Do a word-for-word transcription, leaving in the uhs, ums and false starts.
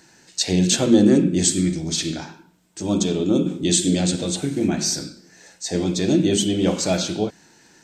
제일 처음에는 예수님이 누구신가? 두 번째로는 예수님이 하셨던 설교 말씀. 세 번째는 예수님이 역사하시고